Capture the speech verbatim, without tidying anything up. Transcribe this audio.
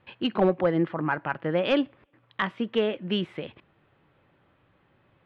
y cómo pueden formar parte de él. Así que dice: